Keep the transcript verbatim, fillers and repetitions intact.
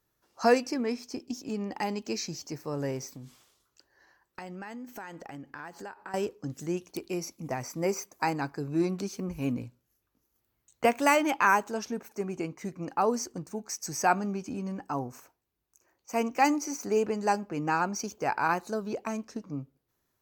Heute möchte ich Ihnen eine Geschichte vorlesen. Ein Mann fand ein Adlerei und legte es in das Nest einer gewöhnlichen Henne. Der kleine Adler schlüpfte mit den Küken aus und wuchs zusammen mit ihnen auf. Sein ganzes Leben lang benahm sich der Adler wie ein Küken.